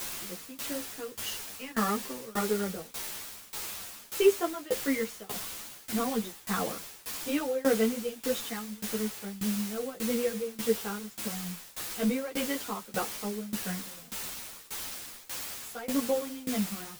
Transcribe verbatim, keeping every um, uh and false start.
the teacher, coach, aunt or uncle, or other adult. See some of it for yourself. Knowledge is power. Be aware of any dangerous challenges that are threatening. Know what video games your child is playing, and be ready to talk about troubling current events. Cyberbullying and harassment.